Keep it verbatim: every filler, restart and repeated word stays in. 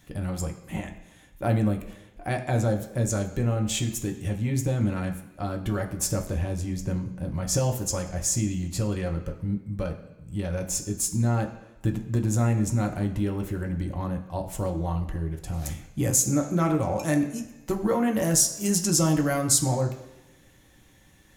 And I was like, man, I mean, like, as I've as I've been on shoots that have used them, and I've uh, directed stuff that has used them myself, it's like I see the utility of it. But but yeah, that's it's not the the design is not ideal if you're going to be on it all for a long period of time. Yes, not not at all. And the Ronin S is designed around smaller